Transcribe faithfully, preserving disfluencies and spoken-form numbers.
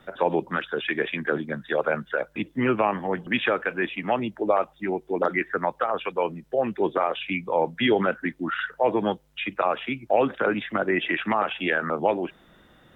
adott mesterséges intelligencia rendszer. Itt nyilván, hogy viselkedési manipulációtól egészen a társadalmi pontozásig, a biometrikus azonosításig, alfelismerés és más ilyen valós